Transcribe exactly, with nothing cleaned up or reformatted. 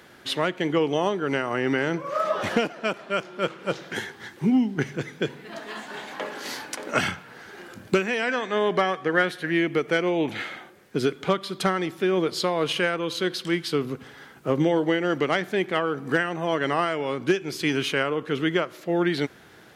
So I can go longer now, amen. But hey, I don't know about the rest of you, but that old, is it Puxatawny Phil that saw a shadow six weeks of, of more winter? But I think our groundhog in Iowa didn't see the shadow because we got forties and